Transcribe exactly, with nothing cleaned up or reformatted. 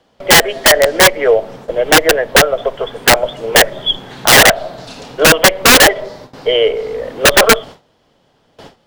que habita en el medio, en el medio en el cual nosotros estamos inmersos. Ahora, los vectores, eh, nosotros